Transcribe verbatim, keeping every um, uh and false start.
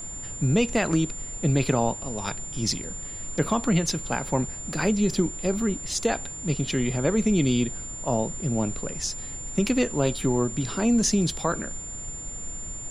Make that leap and make it all a lot easier. Their comprehensive platform guides you through every step, making sure you have everything you need all in one place. Think of it like your behind-the-scenes partner.